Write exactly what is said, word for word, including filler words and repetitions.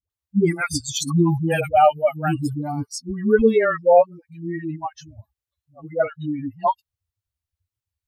E M S is just a little bit about what Renton does. We really are involved in the community much more. Uh, we got our community health